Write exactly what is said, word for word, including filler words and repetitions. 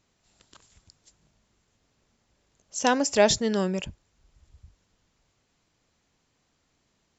самый страшный номер